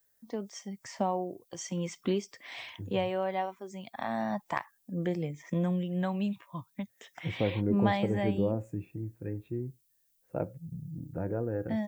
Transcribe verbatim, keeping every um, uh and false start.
conteúdo sexual, assim, explícito. Uhum. E aí eu olhava e falava assim, ah, tá, beleza, não, não me importa. Só que o meu Mas consultório aí... ajudou a assistir em frente, sabe, da galera. Ah.